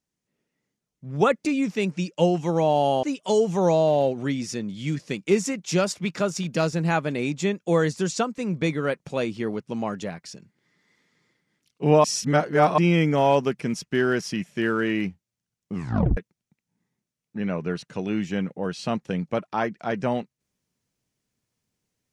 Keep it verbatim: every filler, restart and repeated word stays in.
What do you think the overall the overall reason you think? Is it just because he doesn't have an agent, or is there something bigger at play here with Lamar Jackson? Well, seeing all the conspiracy theory, you know, there's collusion or something, but I, I don't